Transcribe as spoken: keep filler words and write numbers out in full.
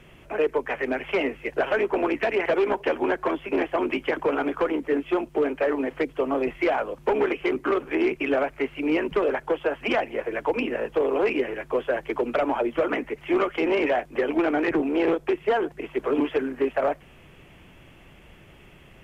para épocas de emergencia. Las radios comunitarias sabemos que algunas consignas, aún dichas con la mejor intención, pueden traer un efecto no deseado. Pongo el ejemplo del abastecimiento de las cosas diarias, de la comida, de todos los días, de las cosas que compramos habitualmente. Si uno genera de alguna manera un miedo especial, se produce el desabastecimiento